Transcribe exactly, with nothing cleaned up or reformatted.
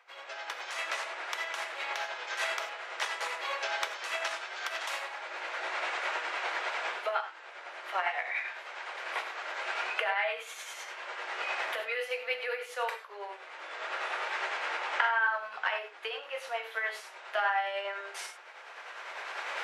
Fire. Guys, the music video is so cool. Um, I think it's my first time